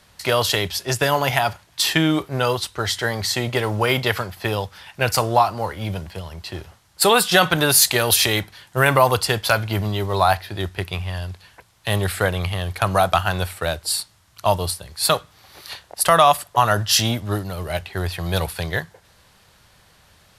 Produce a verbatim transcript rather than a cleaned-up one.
scale shapes is they only have two notes per string, so you get a way different feel, and it's a lot more even feeling too. So let's jump into the scale shape. Remember all the tips I've given you. Relax with your picking hand and your fretting hand. Come right behind the frets, all those things. So start off on our G root note right here with your middle finger.